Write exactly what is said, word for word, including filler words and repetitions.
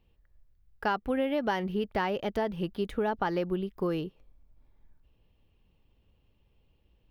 কাপোৰেৰে বান্ধি তাই এটা ঢেঁকীথোৰা পালে বুলি কৈ